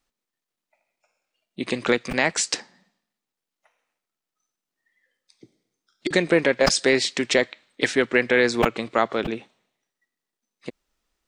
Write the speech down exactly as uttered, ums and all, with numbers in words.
You can click next. You can print a test page to check if your printer is working properly.